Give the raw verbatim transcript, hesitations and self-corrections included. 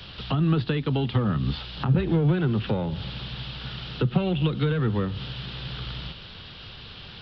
Unmistakable terms. I think we'll win in the fall. The polls look good everywhere.